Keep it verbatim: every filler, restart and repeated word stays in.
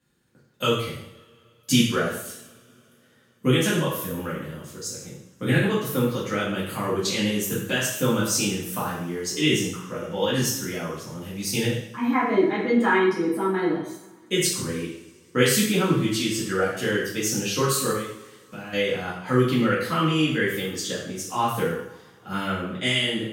Okay, deep breath. We're going to talk about film right now for a second. We're going to talk about the film called Drive My Car, which, Anna, is the best film I've seen in five years. It is incredible. It is three hours long. Have you seen it? I haven't. I've been dying to. It's on my list. It's great. Ryusuke Hamaguchi is the director. It's based on a short story by uh, Haruki Murakami, very famous Japanese author. Um, and